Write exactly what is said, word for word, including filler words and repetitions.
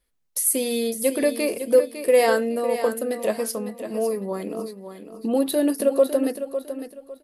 Sí, yo creo Sí, que yo creo do- que do- creando creando cortometrajes somos muy cortometrajes somos muy buenos. buenos. Muchos de nuestros Muchos de nuestros cortometrajes cortometrajes